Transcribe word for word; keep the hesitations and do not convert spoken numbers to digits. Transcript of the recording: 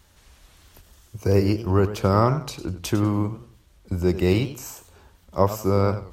They returned to the gates of the